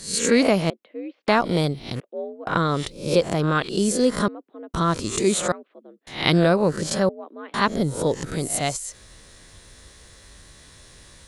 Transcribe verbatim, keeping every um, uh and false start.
It's true they had two stout men and all were armed, yet they might easily come upon a party too strong for them, and no one could tell what might happen, thought the princess.